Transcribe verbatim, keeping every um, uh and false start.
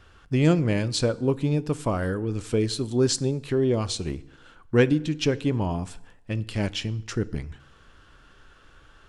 The young man sat looking at the fire with a face of listening curiosity, ready to check him off and catch him tripping.